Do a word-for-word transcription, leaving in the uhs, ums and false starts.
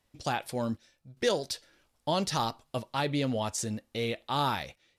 platform built on top of I B M Watson A I.